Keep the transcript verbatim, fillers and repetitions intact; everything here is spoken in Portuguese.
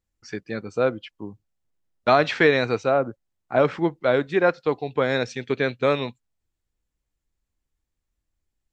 setenta, sabe? Tipo, dá uma diferença, sabe? Aí eu fico, aí eu direto tô acompanhando, assim, tô tentando.